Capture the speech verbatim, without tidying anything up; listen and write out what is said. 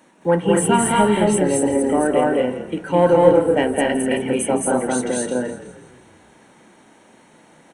When he when saw Henderson in his garden, he called over the fence and made himself understood.